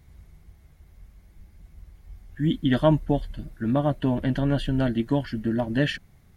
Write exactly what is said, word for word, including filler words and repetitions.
Puis il remporte le marathon international des gorges de l'Ardèche.